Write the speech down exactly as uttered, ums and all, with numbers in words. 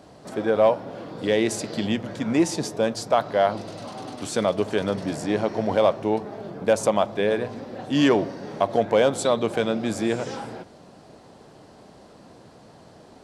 Federal, e é esse equilíbrio que nesse instante está a cargo do senador Fernando Bezerra como relator dessa matéria, e eu, acompanhando o senador Fernando Bezerra,